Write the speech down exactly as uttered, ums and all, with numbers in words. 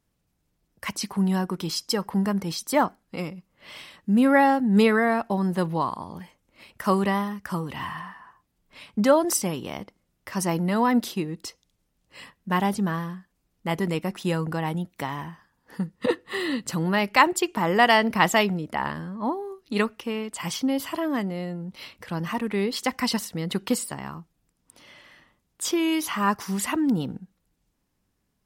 같이 공유하고 계시죠? 공감되시죠? 예. Mirror, mirror on the wall. 거울아, 거울아. Don't say it, cause I know I'm cute. 말하지 마. 나도 내가 귀여운 걸 아니까. 정말 깜찍발랄한 가사입니다. 어, 이렇게 자신을 사랑하는 그런 하루를 시작하셨으면 좋겠어요. 칠사구삼 님.